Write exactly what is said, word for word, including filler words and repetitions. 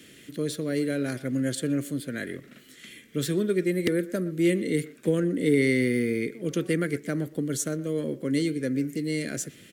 Todo eso va a ir a la remuneración de los funcionarios. Lo segundo que tiene que ver también es con eh, otro tema que estamos conversando con ellos, que también tiene